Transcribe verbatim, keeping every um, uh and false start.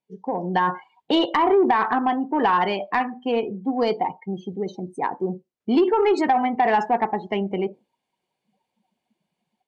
circonda e arriva a manipolare anche due tecnici, due scienziati. Li convince ad aumentare la sua capacità intellettuale